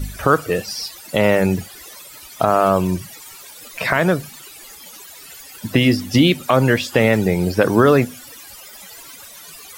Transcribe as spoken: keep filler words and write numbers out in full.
purpose, and um, kind of these deep understandings that really